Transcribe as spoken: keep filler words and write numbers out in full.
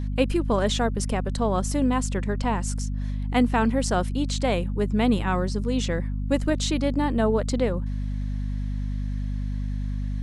A pupil as sharp as Capitola soon mastered her tasks, and found herself each day with many hours of leisure, with which she did not know what to do.